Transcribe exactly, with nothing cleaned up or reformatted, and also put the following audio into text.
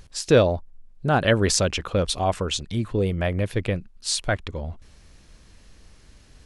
Still, not every such eclipse offers an equally magnificent spectacle.